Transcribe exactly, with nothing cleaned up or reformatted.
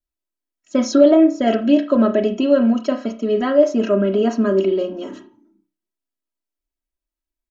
Se suelen servir como aperitivo en muchas festividades y romerías madrileñas.